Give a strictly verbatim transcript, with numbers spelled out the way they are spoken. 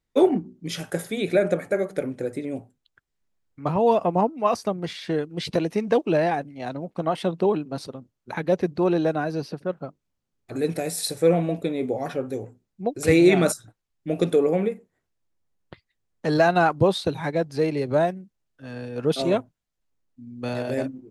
يوم مش هتكفيك، لا انت محتاج اكتر من ثلاثين يوم. ما هو ما هم اصلا مش مش ثلاثين دولة يعني يعني ممكن عشر دول مثلا، الحاجات الدول اللي انا عايز اسافرها. اللي انت عايز تسافرهم ممكن يبقوا عشر دول. زي ممكن ايه يعني. مثلا؟ ممكن تقولهم لي؟ اللي انا بص الحاجات زي اليابان، آه، روسيا، اه. ب- يابان.